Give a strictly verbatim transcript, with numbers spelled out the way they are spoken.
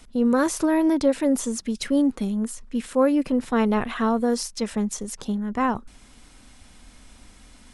You must learn the differences between things before you can find out how those differences came about.